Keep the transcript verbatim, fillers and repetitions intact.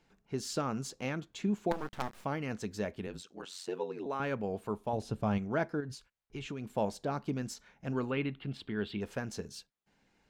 His sons and two former top finance executives were civilly liable for falsifying records, issuing false documents, and related conspiracy offenses.